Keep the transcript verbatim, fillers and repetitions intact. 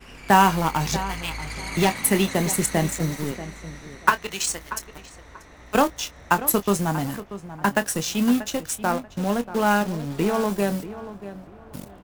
táhla a řekla, jak celý ten systém funguje. A když se něco proč a co to znamená. A tak se Šimíček stal molekulárním biologem,